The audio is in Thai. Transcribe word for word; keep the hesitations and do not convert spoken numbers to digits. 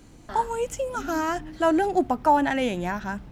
โอ้ยจริงเหรอคะแล้วเรื่องอุปกรณ์อะไรอย่างเงี้ยคะ